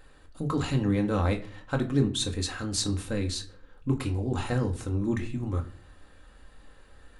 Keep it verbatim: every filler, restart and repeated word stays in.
Uncle Henry and I had a glimpse of his handsome face, looking all health and good humour.